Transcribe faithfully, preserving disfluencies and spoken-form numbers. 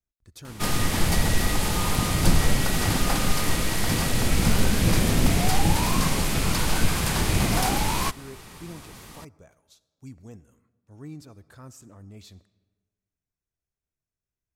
Determined. We don't just fight battles, we win them. Marines are the constant our nation